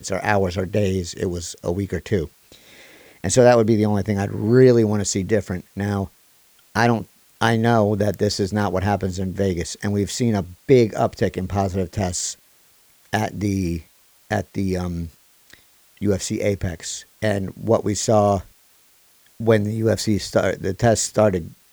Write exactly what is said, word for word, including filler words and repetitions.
it's our hours, our days, it was a week or two. And so that would be the only thing I'd really want to see different. Now, I don't, I know that this is not what happens in Vegas, and we've seen a big uptick in positive tests at the, at the um, U F C Apex. And what we saw when the U F C start, the tests started